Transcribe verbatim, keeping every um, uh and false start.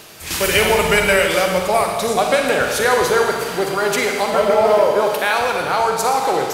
But it would have been there at eleven o'clock too. I've been there. See, I was there with, with Reggie and Underdog and Bill Callen and Howard Zalkowitz.